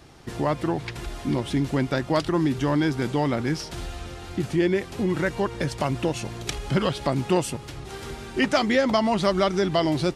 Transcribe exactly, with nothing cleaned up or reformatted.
Cuatro, no, cincuenta y cuatro millones de dólares y tiene un récord espantoso, pero espantoso. Y también vamos a hablar del baloncesto